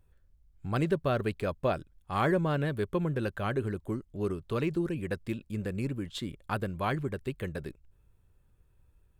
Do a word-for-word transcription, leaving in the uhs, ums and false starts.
மனிதப் பார்வைக்கு அப்பால், ஆழமான வெப்பமண்டல காடுகளுக்குள் ஒரு தொலைதூர இடத்தில் இந்த நீர்வீழ்ச்சி அதன் வாழ்விடத்தைக் கண்டது.